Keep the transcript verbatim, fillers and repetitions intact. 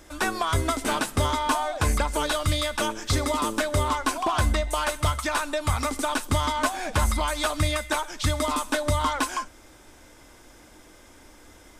The man no stop spar. That's why your mate, she want me war. On the bike back and the man no stop spar. That's why your mate, she want me war.